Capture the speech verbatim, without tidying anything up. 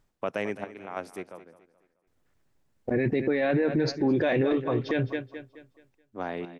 पता ही नहीं था कि लास्ट डे कब है। अरे तेको याद है अपने स्कूल का एनुअल फंक्शन? भाई